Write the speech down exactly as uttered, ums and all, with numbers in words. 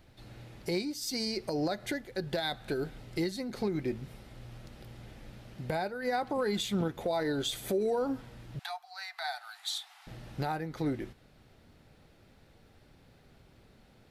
A C electric adapter is included. Battery operation requires four double A batteries. Not included.